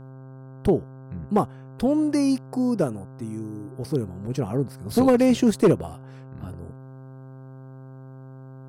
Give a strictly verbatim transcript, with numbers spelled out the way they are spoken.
と、うん、まあ、飛んでいくだのっていう恐れももちろんあるんですけど、そのまま練習してれば、うん、あの、